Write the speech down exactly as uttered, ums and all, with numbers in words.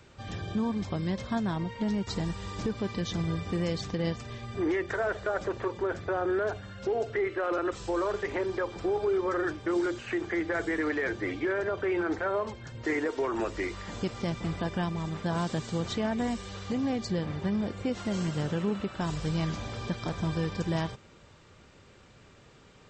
Nur Muhammed Hanamov bilen söhbetleşigimiz bileşdireriz. Neytral status Türkmenistan'na o peydalanıp bolardı hem de o bir devlet için peyda berivelerdi. Yöne kıyınantağım deyle bolmadı. Heptäkin programmamızda adat bolşýarly dinleýijilerimizin seslenmeleri rubrikamyzy hem dikkatinizi ötürler.